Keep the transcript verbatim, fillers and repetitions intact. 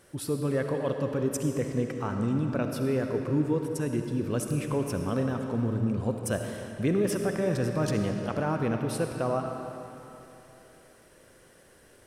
Působil jako ortopedický technik a nyní pracuje jako průvodce dětí v lesní školce Malina v Komorní Lhotce. Věnuje se také řezbařině a právě na tu se ptala